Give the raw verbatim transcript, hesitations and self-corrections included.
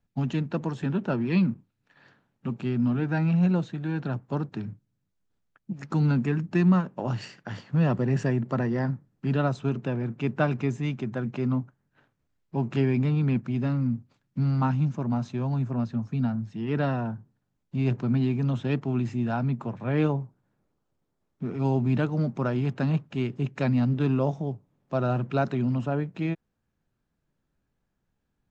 Un ochenta por ciento está bien. Lo que no le dan es el auxilio de transporte. Y con aquel tema, ay, ay, me da pereza ir para allá, ir a la suerte a ver qué tal que sí, qué tal que no. O que vengan y me pidan más información o información financiera y después me llegue, no sé, publicidad a mi correo. eh, O mira como por ahí están es que escaneando el ojo para dar plata y uno sabe que